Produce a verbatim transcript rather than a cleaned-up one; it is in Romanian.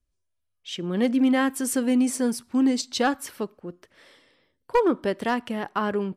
Și mâine dimineață să veniți să-mi spuneți ce ați făcut." Conul Petrache aruncă